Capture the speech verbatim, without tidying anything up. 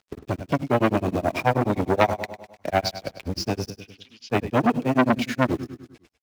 keep going on the how do we walk aspect. He says they don't end in truth.